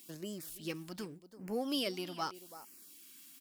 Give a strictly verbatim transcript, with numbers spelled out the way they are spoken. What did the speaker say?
reef ಎಂಬುದು ಭೂಮಿಯಲ್ಲಿರುವ